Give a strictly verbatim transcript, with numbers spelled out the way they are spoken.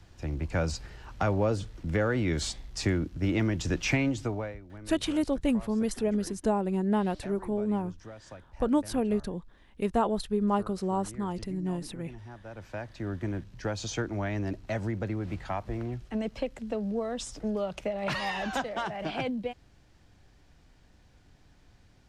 because I was very used to the image that changed the way women. Such a little thing for Mister and Missus Darling and Nana to recall now, but not so little if that was to be Michael's last night in the nursery. You were going to have that effect? You were going to dress a certain way and then everybody would be copying you? And they picked the worst look that I had, too, that headband.